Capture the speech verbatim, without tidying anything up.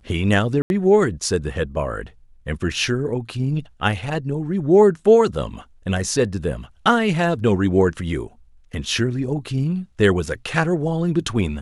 "Hey now their reward," said the head bard. "And for sure, O king, I had no reward for them. And I said to them, I have no reward for you. And surely, O king, there was a caterwauling between them.